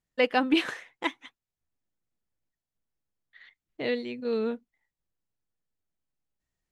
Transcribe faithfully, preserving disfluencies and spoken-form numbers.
Le cambió. Le obligó.